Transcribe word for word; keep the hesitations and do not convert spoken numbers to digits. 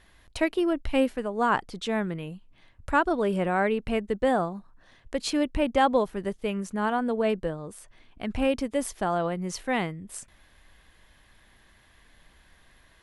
Turkey would pay for the lot to Germany, probably had already paid the bill, but she would pay double for the things not on the way bills, and pay to this fellow and his friends.